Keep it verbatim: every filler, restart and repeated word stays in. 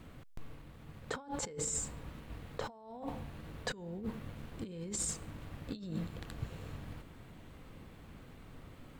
tortoise, to, to is e.